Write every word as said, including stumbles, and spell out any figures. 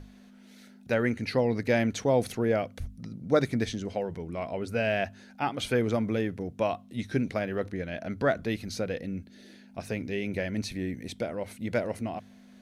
They're in control of the game, twelve three up. The weather conditions were horrible. Like, I was there, atmosphere was unbelievable, but you couldn't play any rugby in it. And Brett Deacon said it in, I think, the in-game interview. It's better off. You're better off not